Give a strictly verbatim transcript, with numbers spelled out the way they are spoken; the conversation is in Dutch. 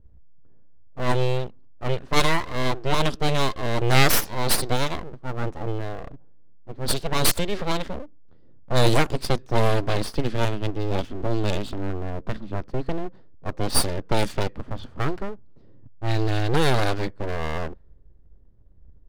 Um, en verder uh, doe je nog dingen uh, naast uh, studeren, bijvoorbeeld een, uh, ik wil zit je bij een studievereniging? Uh, ja, ik zit uh, bij een studievereniging die uh, verbonden is aan een uh, technische natuurkunde. Dat is uh, T F V Professor Franken. En uh, nu heb ik uh,